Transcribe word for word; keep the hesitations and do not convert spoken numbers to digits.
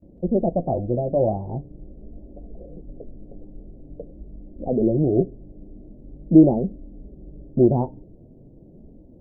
ไม่ใช่กระเป๋าก็ได้ปะวะเดี๋ยวเลี้ยงหมูดูหนังหมูทะ